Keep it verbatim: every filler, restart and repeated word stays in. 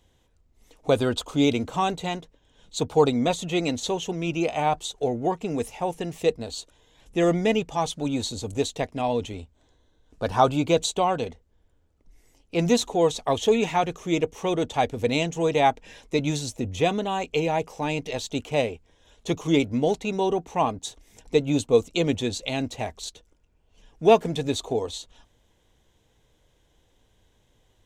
Whether it's creating content, supporting messaging and social media apps, or working with health and fitness, there are many possible uses of this technology. But how do you get started? In this course, I'll show you how to create a prototype of an Android app that uses the Gemini A I Client S D K to create multimodal prompts that use both images and text. Welcome to this course.